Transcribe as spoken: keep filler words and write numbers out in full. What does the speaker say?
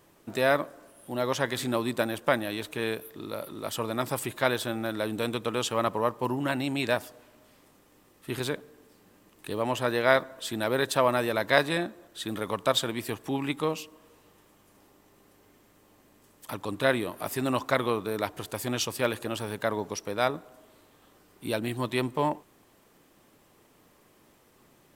Una cosa que es inaudita en España, y es que la, las ordenanzas fiscales en el Ayuntamiento de Toledo se van a aprobar por unanimidad. Fíjese que vamos a llegar sin haber echado a nadie a la calle, sin recortar servicios públicos, al contrario, haciéndonos cargo de las prestaciones sociales que no se hace cargo Cospedal y al mismo tiempo